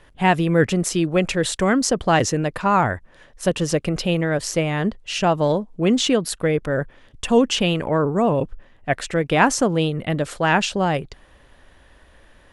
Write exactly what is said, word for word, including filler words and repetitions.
Have emergency winter storm supplies in the car, such as a container of sand, shovel, windshield scraper, tow chain or rope, extra gasoline, and a flashlight.